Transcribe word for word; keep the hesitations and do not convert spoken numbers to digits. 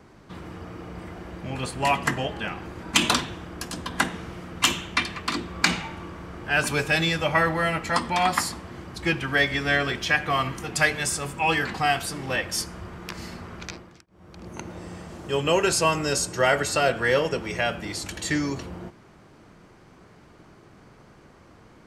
We'll just lock the bolt down. As with any of the hardware on a Truck Boss, it's good to regularly check on the tightness of all your clamps and legs. You'll notice on this driver's side rail that we have these two